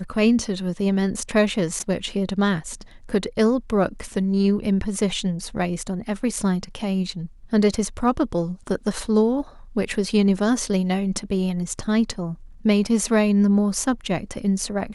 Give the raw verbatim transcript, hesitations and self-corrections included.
acquainted with the immense treasures which he had amassed, could ill brook the new impositions raised on every slight occasion, and it is probable that the flaw, which was universally known to be in his title, made his reign the more subject to insurrection